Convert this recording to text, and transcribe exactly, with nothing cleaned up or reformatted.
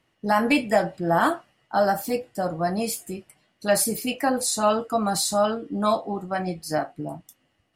L'àmbit del Pla, a l'efecte urbanístic, classifica el sòl com a sòl no urbanitzable.